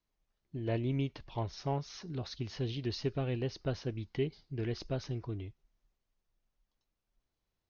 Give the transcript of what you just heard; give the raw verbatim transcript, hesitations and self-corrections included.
La limite prend sens lorsqu'il s'agit de séparer l'espace habité de l'espace inconnu.